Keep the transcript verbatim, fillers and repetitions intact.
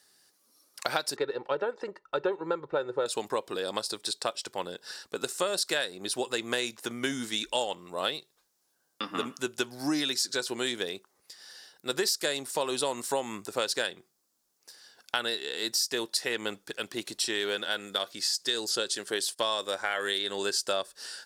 I had to get it in. I don't think I don't remember playing the first one properly. I must have just touched upon it. But the first game is what they made the movie on, right? Mm-hmm. The, the the really successful movie. Now this game follows on from the first game, and it, it's still Tim and and Pikachu, and and like he's still searching for his father Harry and all this stuff.